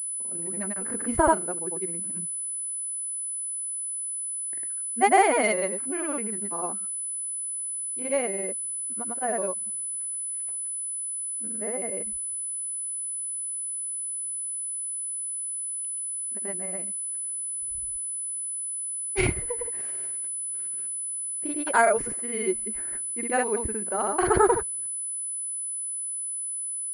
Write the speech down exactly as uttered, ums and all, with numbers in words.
그냥 그 비슷하다 뭐 느낌이. 네, 국룰입니다. 예, 마, 맞아요. 네, 네네. 피알 없이 얘기하고 있습니다.